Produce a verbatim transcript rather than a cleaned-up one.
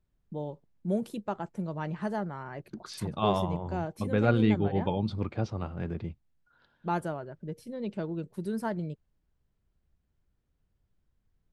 뭐 몽키바 같은 거 많이 하잖아. 이렇게 꽉 그치. 아, 잡고 어, 있으니까 막 티도 생긴단 매달리고 말이야. 막 엄청 그렇게 하잖아, 애들이. 맞아, 맞아. 근데 티눈이 결국엔 굳은 살이니까